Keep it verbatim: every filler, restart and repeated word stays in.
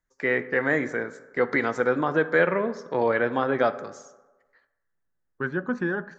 ¿Qué, qué me dices? ¿Qué opinas? ¿Eres más de perros o eres más de gatos? Pues yo considero que